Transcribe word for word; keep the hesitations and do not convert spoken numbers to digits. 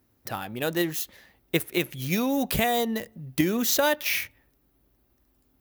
time. You know, there's if if you can do such,